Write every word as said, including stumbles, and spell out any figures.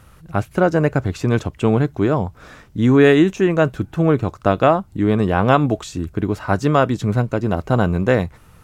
아스트라제네카 백신을 접종을 했고요. 이후에 일주일간 두통을 겪다가 이후에는 양암복시 그리고 사지마비 증상까지 나타났는데